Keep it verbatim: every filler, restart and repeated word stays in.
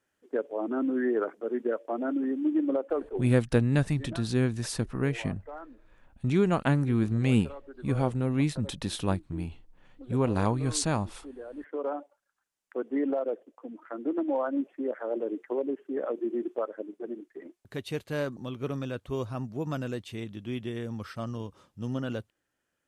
We have done nothing to deserve this separation. And you are not angry with me. You have no reason to dislike me. You allow yourself.